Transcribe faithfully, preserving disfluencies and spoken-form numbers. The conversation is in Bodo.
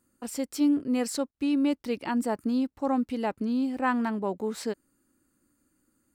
फारसेथिं नेर्सोब्बि मेट्रिक आनजादनि फरम फिलापनि रां नांबावगौसो।